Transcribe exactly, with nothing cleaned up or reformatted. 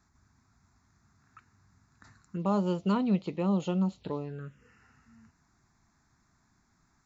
База знаний у тебя уже настроена.